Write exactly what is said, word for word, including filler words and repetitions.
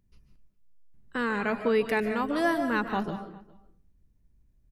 อ่าเราคุยกันนอกเรื่องมาพอสม